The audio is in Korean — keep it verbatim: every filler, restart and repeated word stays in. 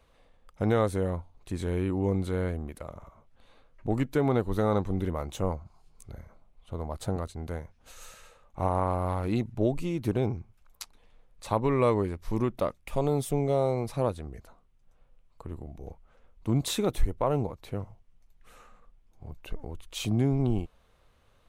안녕하세요. 디제이 우원재입니다. 모기 때문에 고생하는 분들이 많죠. 네, 저도 마찬가지인데 아, 이 모기들은 잡으려고 이제 불을 딱 켜는 순간 사라집니다. 그리고 뭐 눈치가 되게 빠른 것 같아요. 어, 어, 지능이